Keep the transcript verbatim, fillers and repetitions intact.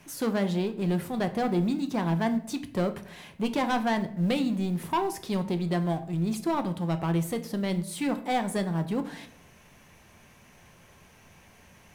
Sauvager est le fondateur des mini-caravanes Tip Top, des caravanes made in France qui ont évidemment une histoire dont on va parler cette semaine sur R Z N Radio,